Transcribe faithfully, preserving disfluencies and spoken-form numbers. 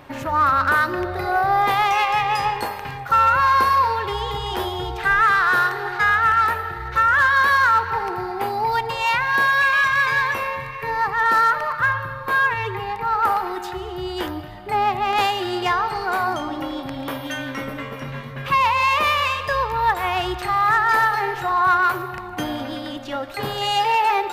双对口里长喊好姑娘，歌儿有情没有义，配对成双地久天